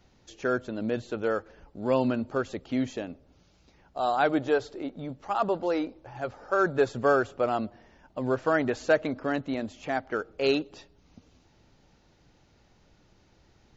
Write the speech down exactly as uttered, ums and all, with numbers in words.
church in the midst of their Roman persecution. Uh, I would just, you probably have heard this verse, but I'm, I'm referring to Second Corinthians chapter eight.